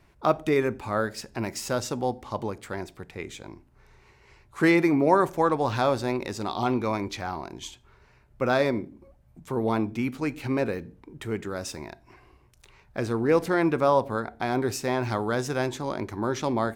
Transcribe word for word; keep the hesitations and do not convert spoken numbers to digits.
updated parks, and accessible public transportation. Creating more affordable housing is an ongoing challenge, but I am, for one, deeply committed to addressing it. As a realtor and developer, I understand how residential and commercial markets